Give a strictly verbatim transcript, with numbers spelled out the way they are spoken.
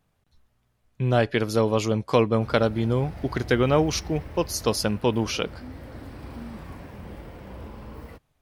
"Najpierw zauważyłem kolbę karabinu, ukrytego na łóżku pod stosem poduszek."